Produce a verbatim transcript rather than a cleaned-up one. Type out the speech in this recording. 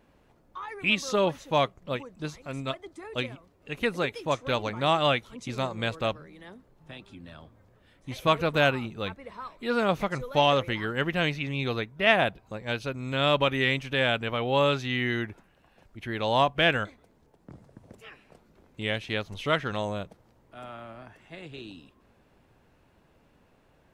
He's so fucked. Like this, and not, like the kid's like fucked up. Like not like he's not messed up. Thank you, Nell. He's hey, fucked up that he like he doesn't have a fucking father figure. Every time he sees me, he goes like, "Dad." Like I said, "No, buddy, I ain't your dad. If I was, you'd be treated a lot better." Yeah, she has some structure and all that. Uh, hey.